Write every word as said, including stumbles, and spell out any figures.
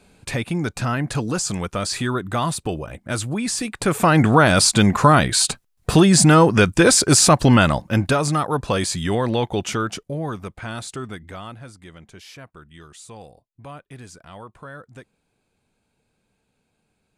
taking the time to listen with us here at Gospel Way as we seek to find rest in Christ. Please know that this is supplemental and does not replace your local church or the pastor that God has given to shepherd your soul. But it is our prayer that